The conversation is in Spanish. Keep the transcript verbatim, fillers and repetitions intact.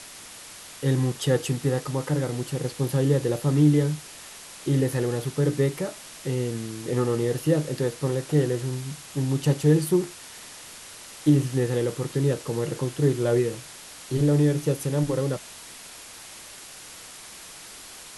el muchacho empieza como a cargar mucha responsabilidad de la familia y le sale una super beca en, en una universidad. Entonces ponle que él es un, un muchacho del sur y le sale la oportunidad como de reconstruir la vida. Y en la universidad se enamora de una